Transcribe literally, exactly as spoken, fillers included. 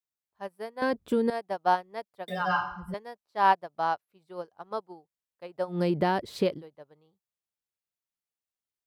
ꯐꯖꯅ ꯆꯨꯅꯗꯕ ꯅꯠꯇ꯭ꯔꯒ ꯐꯖꯅ ꯆꯥꯗꯕ ꯐꯤꯖꯣꯜ ꯑꯃꯕꯨ ꯀꯩꯗꯧꯉꯩꯗ ꯁꯦꯠꯂꯣꯏꯗꯕꯅꯤ꯫